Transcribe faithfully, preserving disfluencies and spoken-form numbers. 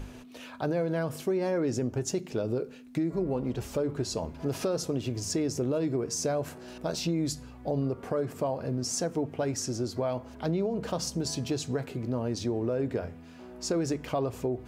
And there are now three areas in particular that Google want you to focus on. And the first one, as you can see, is the logo itself. That's used on the profile in several places as well. And you want customers to just recognize your logo. So is it colourful?